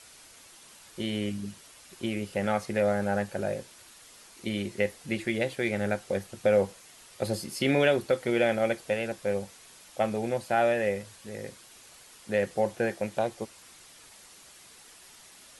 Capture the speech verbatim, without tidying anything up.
Y, y dije, no, sí le va a ganar a Ankalaev. Y eh, dicho y hecho, y gané la apuesta. Pero, o sea, sí, sí me hubiera gustado que hubiera ganado la Xperia, pero cuando uno sabe de, de, de deporte de contacto,